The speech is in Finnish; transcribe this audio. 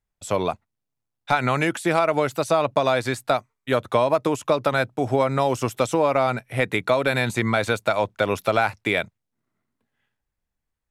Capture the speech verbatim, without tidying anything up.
tasolla. Hän on yksi harvoista salpalaisista, jotka ovat uskaltaneet puhua noususta suoraan heti kauden ensimmäisestä ottelusta lähtien.